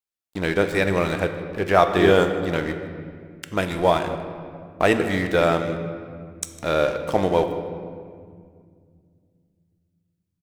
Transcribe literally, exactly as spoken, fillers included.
you know, you don't see anyone in a hijab, do you? Yeah. You know, mainly white. I interviewed um, uh, Commonwealth